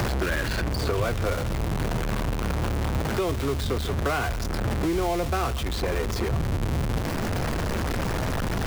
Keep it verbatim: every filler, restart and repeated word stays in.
Stress, so I've heard. Don't look so surprised. We know all about you, Sir Ezio.